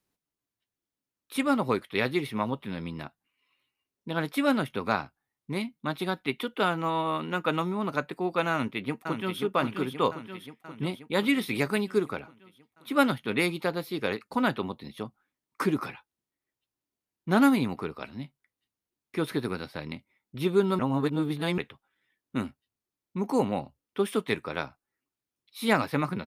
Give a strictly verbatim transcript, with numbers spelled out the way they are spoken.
千葉の方行くと矢印守ってるのよ、みんな。だから千葉の人が、ね、間違って、ちょっとあの、なんか飲み物買ってこうかななんて、じこっちのスーパーに来ると、ね、矢印逆に来るから。千葉の人礼儀正しいから来ないと思ってるんでしょ？来るから。斜めにも来るからね。気をつけてくださいね。自分の伸びない目と。うん。向こうも年取ってるから、視野が狭くなって